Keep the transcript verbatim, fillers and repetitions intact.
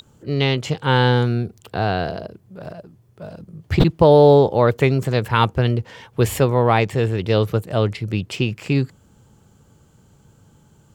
um, uh, uh, uh, people or things that have happened with civil rights as it deals with L G B T Q